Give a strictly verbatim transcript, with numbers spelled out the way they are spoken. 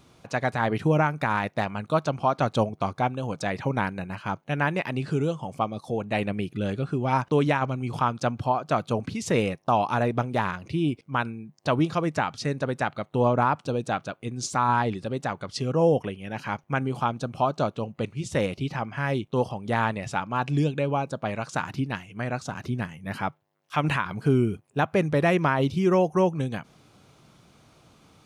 จะกระจายไปทั่วร่างกายแต่มันก็จำเพาะเจาะจงต่อกล้ามเนื้อหัวใจเท่านั้นนะครับดังนั้นเนี่ยอันนี้คือเรื่องของฟาร์มาโคไดนามิกเลยก็คือว่าตัวยามันมีความจำเพาะเจาะจงพิเศษต่ออะไรบางอย่างที่มันจะวิ่งเข้าไปจับเช่นจะไปจับกับตัวรับจะไปจับกับเอนไซม์หรือจะไปจับกับเชื้อโรคอะไรเงี้ยนะครับมันมีความจำเพาะเจาะจงเป็นพิเศษที่ทำให้ตัวของยาเนี่ยสามารถเลือกได้ว่าจะไปรักษาที่ไหนไม่รักษาที่ไหนนะครับคำถามคือแล้วเป็นไปได้ไหมที่โรคโรคนึงอ่ะ